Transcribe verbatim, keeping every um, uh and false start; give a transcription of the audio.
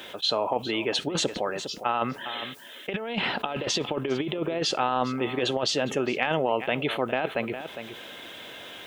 So hopefully you guys will support it. Um, anyway, uh, that's it for the video, guys. Um, if you guys watch it until the end, well, thank you for that. Thank you. Thank you.